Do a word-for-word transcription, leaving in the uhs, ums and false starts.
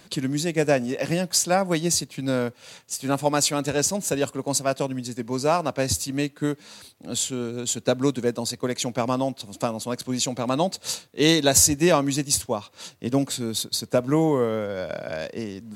qui est le musée Gadagne. Et rien que cela, vous voyez, c'est une, c'est une information intéressante, c'est-à-dire que le conservateur du musée des Beaux-Arts n'a pas estimé que ce, ce tableau devait être dans ses collections permanentes, enfin dans son exposition permanente, et l'a cédé à un musée d'histoire. Et donc ce, ce, ce tableau euh, est